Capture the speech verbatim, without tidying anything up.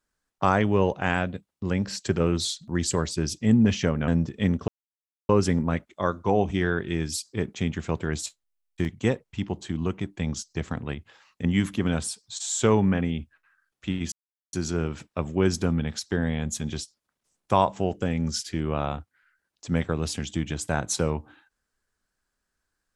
I will add links to those resources in the show notes. And in closing, Mike, our goal here is at Change Your Filter is to get people to look at things differently. And you've given us so many pieces of, of wisdom and experience and just thoughtful things to, uh, to make our listeners do just that. So